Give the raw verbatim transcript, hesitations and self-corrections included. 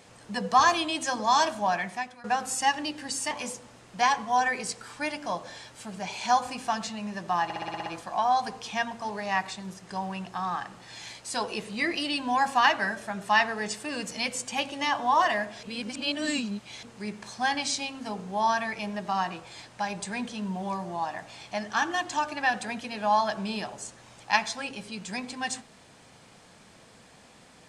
The body needs a lot of water. In fact, we're about seventy percent is that water is critical for the healthy functioning of the body, for all the chemical reactions going on. So if you're eating more fiber from fiber-rich foods and it's taking that water, replenishing the water in the body by drinking more water. And I'm not talking about drinking it all at meals. Actually, if you drink too much